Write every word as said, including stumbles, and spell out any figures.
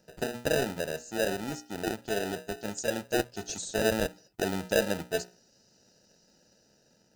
comprendere sia i rischi ma anche le potenzialità che ci sono all'interno di questo